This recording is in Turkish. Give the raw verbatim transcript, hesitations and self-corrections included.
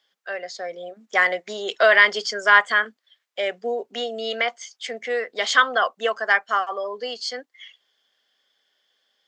Öyle söyleyeyim. Yani bir öğrenci için zaten, eee, bu bir nimet çünkü yaşam da bir o kadar pahalı olduğu için